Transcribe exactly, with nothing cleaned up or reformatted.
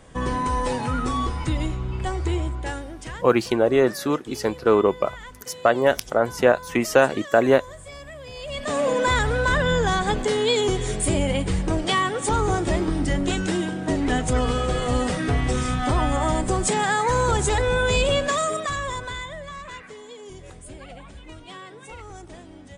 Originaria del sur y centro de Europa, España, Francia, Suiza, Italia